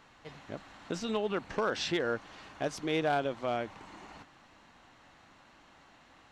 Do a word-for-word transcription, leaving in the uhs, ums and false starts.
Yep. This is an older Porsche here. That's made out of uh,